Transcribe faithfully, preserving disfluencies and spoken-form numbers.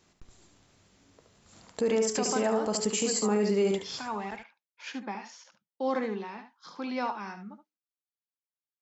Турецкий сериал «Постучись в мою дверь». Llawer, rhywbeth, o rywle, chwilio am.